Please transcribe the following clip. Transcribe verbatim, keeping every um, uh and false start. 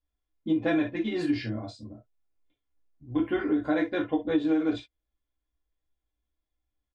internetteki iz düşümü aslında. Bu tür karakter toplayıcıları da